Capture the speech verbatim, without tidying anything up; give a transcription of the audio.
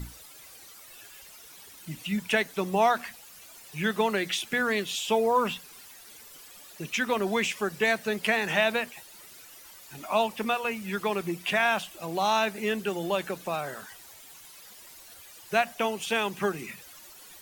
If you take the mark, you're going to experience sores that you're going to wish for death and can't have it. And ultimately, you're going to be cast alive into the lake of fire. That don't sound pretty.